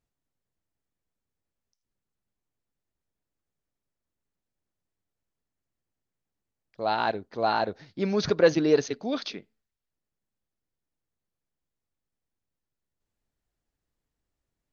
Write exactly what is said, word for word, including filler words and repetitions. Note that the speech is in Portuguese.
Claro, claro. E música brasileira, você curte?